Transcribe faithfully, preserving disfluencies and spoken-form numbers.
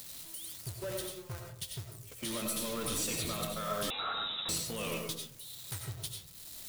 If you run slower than six miles per hour, you explode.